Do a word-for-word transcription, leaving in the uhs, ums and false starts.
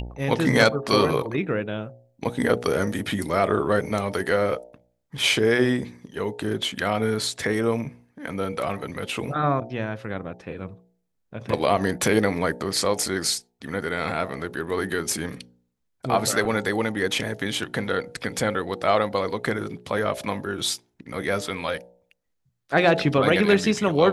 And his Looking at number four in the the league right now. looking at the M V P ladder right now, they got Shea, Jokic, Giannis, Tatum, and then Donovan Mitchell. Oh yeah, I forgot about Tatum. I But think I mean Tatum, like the Celtics, even if they didn't have him, they'd be a really good team. Obviously, they wouldn't without they wouldn't be a championship contender, contender without him. But like, look at his playoff numbers. You know, he hasn't like I got been you, but playing an regular season M V P award.